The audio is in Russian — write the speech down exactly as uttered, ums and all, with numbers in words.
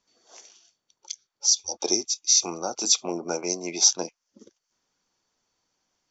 смотреть семнадцать мгновений весны